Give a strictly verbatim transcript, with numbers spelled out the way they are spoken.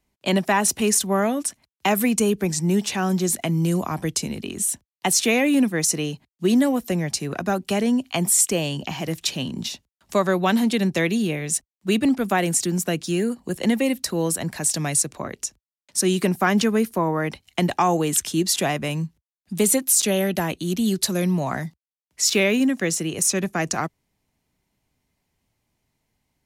In a fast-paced world, every day brings new challenges and new opportunities. At Strayer University, we know a thing or two about getting and staying ahead of change. For over one hundred thirty years, we've been providing students like you with innovative tools and customized support, so you can find your way forward and always keep striving. Visit strayer dot e d u to learn more. Strayer University is certified to operate